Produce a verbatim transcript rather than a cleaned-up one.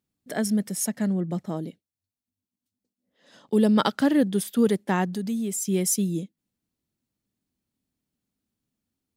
أزمة السكن والبطالة. ولما أقر الدستور التعددية السياسية